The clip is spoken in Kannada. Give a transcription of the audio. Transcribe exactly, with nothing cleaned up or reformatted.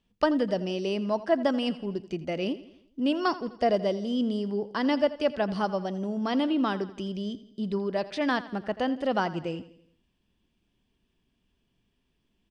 ಒಪ್ಪಂದದ ಮೇಲೆ ಮೊಕದ್ದಮೆ ಹೂಡುತ್ತಿದ್ದರೆ, ನಿಮ್ಮ ಉತ್ತರದಲ್ಲಿ ನೀವು ಅನಗತ್ಯ ಪ್ರಭಾವವನ್ನು ಮನವಿ ಮಾಡುತ್ತೀರಿ ಇದು ರಕ್ಷಣಾತ್ಮಕ ತಂತ್ರವಾಗಿದೆ.